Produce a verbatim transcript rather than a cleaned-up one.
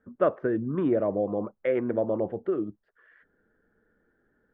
förväntat sig mer av honom än vad man har fått ut.